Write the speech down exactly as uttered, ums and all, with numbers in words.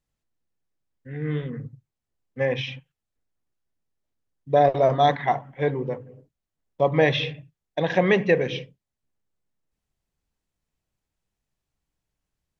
امم ماشي. لا لا، معاك حق، حلو ده. طب ماشي، انا خمنت يا باشا.